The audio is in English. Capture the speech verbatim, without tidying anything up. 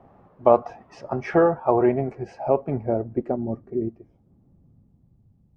but is unsure how reading is helping her become more creative.